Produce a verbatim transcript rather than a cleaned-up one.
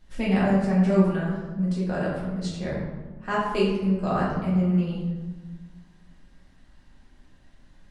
Fina Alexandrovna, when she got up from his chair, have faith in God and in me.